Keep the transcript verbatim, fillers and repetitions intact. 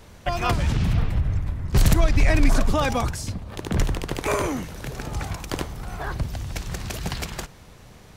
Coming. Destroyed the enemy supply box.